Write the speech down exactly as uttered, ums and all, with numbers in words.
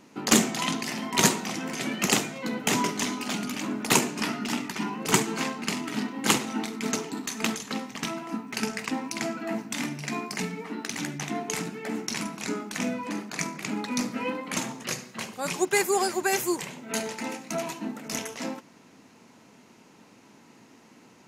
Regroupez-vous, regroupez-vous.